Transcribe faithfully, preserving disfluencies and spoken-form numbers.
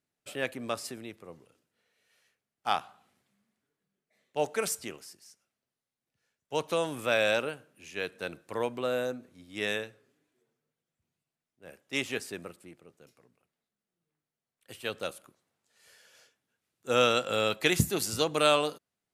nějaký masivní problém. A pokrstil jsi se. Potom ver, že ten problém je... Ne, ty, že jsi mrtvý pro ten problém. Ještě otázku. Kristus zobral